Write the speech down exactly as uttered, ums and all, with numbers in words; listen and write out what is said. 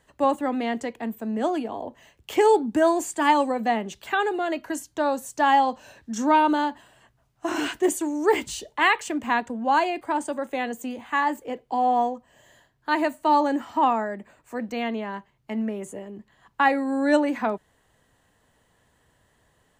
both romantic and familial, Kill Bill-style revenge, Count of Monte Cristo-style drama. Oh, this rich, action-packed Y A crossover fantasy has it all. I have fallen hard for Danya and Mazin. I really hope